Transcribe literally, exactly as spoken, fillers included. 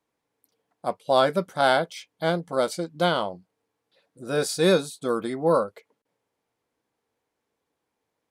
Apply the patch and press it down. This is dirty work.